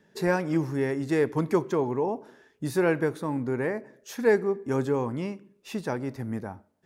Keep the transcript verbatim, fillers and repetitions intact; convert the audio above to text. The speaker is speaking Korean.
재앙 이후에 이제 본격적으로 이스라엘 백성들의 출애굽 여정이 시작이 됩니다.